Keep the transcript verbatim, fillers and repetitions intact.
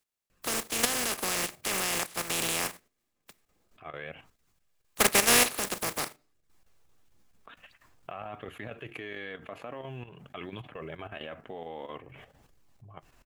Continuando con el tema de la familia. A ver. ¿Por qué no vives con tu papá? Ah, pues fíjate que pasaron algunos problemas allá por,